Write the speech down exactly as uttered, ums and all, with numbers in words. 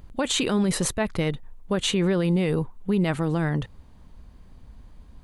What she only suspected, what she really knew, we never learned.